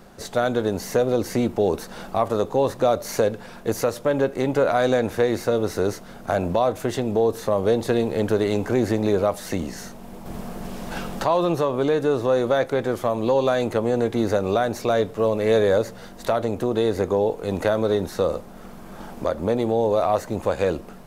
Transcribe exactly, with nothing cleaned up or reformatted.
Stranded in several seaports after the Coast Guard said it suspended inter-island ferry services and barred fishing boats from venturing into the increasingly rough seas. Thousands of villagers were evacuated from low-lying communities and landslide-prone areas starting two days ago in Camarines Sur, but many more were asking for help.